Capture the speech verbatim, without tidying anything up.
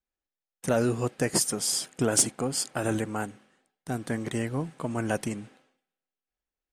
Tradujo textos clásicos al alemán, tanto en griego como en latín.